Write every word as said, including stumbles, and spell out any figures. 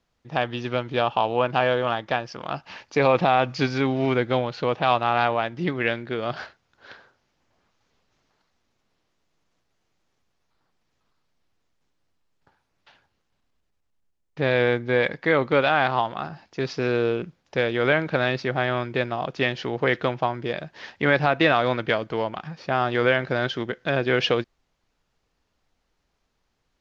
台笔记本比较好，我问他要用来干什么，最后他支支吾吾的跟我说他要拿来玩第五人格。对对对，各有各的爱好嘛，就是对，有的人可能喜欢用电脑键鼠会更方便，因为他电脑用的比较多嘛，像有的人可能鼠标呃就是手